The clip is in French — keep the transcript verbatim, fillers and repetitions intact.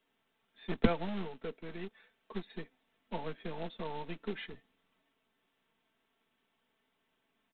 Ses parents l'ont appelé Cosset, en référence à Henri Cochet.